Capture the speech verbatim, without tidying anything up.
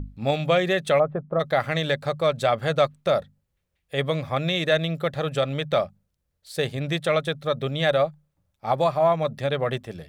ମୁମ୍ବାଇରେ ଚଳଚ୍ଚିତ୍ର କାହାଣୀ ଲେଖକ ଜାଭେଦ୍ ଅଖ୍ତର୍ ଏବଂ ହନି ଇରାନୀଙ୍କ ଠାରୁ ଜନ୍ମିତ ସେ ହିନ୍ଦୀ ଚଳଚ୍ଚିତ୍ର ଦୁନିଆର ଆବହାୱା ମଧ୍ୟରେ ବଢ଼ିଥିଲେ ।